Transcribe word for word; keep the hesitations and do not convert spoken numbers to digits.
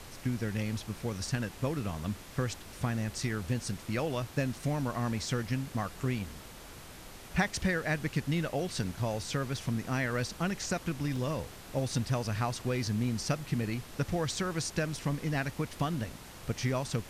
Threw their names before the Senate voted on them. First financier Vincent Viola, then former Army surgeon Mark Green. Taxpayer advocate Nina Olson calls service from the I R S unacceptably low. Olson tells a House Ways and Means subcommittee the poor service stems from inadequate funding, but she also